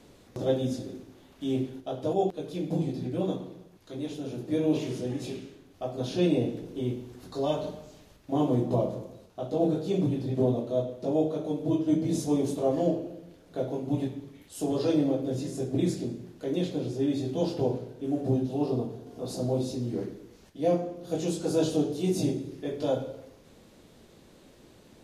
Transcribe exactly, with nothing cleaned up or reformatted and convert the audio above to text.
родителей. И от того, каким будет ребенок, конечно же, в первую очередь зависит отношение и вклад мамы и папы. От того, каким будет ребенок, от того, как он будет любить свою страну, как он будет с уважением относиться к близким, конечно же, зависит то, что ему будет вложено самой семьей. Я хочу сказать, что дети – это